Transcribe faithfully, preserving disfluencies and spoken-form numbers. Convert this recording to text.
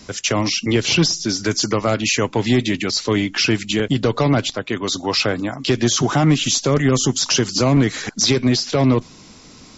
Wciąż nie wszyscy zdecydowali się opowiedzieć o swojej krzywdzie i dokonać takiego zgłoszenia. Kiedy słuchamy historii osób skrzywdzonych, z jednej strony